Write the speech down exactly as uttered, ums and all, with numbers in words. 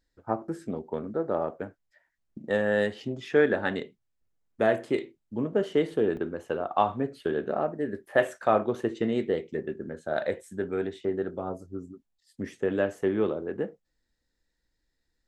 Haklısın o konuda da abi. Eee, şimdi şöyle, hani, belki bunu da şey söyledi mesela, Ahmet söyledi. "Abi" dedi, "test kargo seçeneği de ekle." dedi mesela. Etsy'de böyle şeyleri bazı hızlı müşteriler seviyorlar dedi.